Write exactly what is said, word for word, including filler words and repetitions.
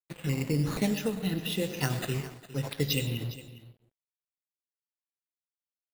live in central Hampshire County, West Virginia.